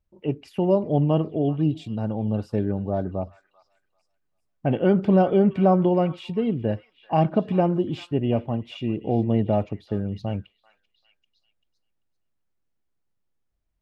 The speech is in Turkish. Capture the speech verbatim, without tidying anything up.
Etkisi olan onlar olduğu için hani onları seviyorum galiba. Hani ön plan ön planda olan kişi değil de arka planda işleri yapan kişi olmayı daha çok seviyorum sanki.